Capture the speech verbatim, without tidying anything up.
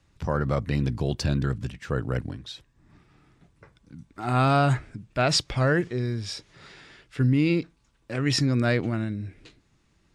part about being the goaltender of the Detroit Red Wings? Uh, best part is, for me, every single night when